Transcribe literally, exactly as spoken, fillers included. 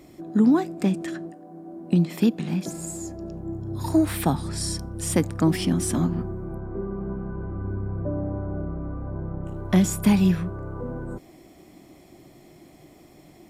loin d'être une faiblesse, renforce cette confiance en vous. Installez-vous.